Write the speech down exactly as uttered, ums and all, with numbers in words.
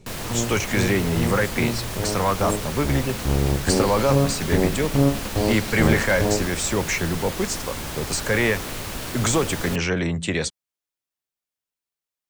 с точки зрения европейцев экстравагантно выглядит, экстравагантно себя ведет и привлекает к себе всеобщее любопытство, то это скорее экзотика, нежели интерес.